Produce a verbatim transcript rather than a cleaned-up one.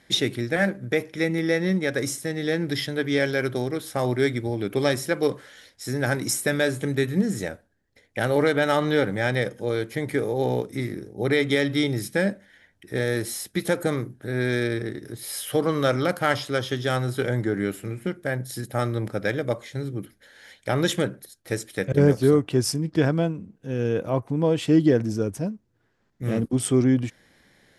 bir şekilde beklenilenin ya da istenilenin dışında bir yerlere doğru savuruyor gibi oluyor. Dolayısıyla bu sizin de hani istemezdim dediniz ya. Yani orayı ben anlıyorum. Yani o, çünkü o i- oraya geldiğinizde e, bir takım e, sorunlarla karşılaşacağınızı öngörüyorsunuzdur. Ben sizi tanıdığım kadarıyla bakışınız budur. Yanlış mı tespit ettim Evet, yoksa? yok, kesinlikle hemen e, aklıma şey geldi zaten. Hı, Yani bu soruyu